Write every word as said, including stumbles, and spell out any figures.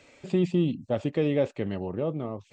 Sí, sí, así que digas que me aburrió, no.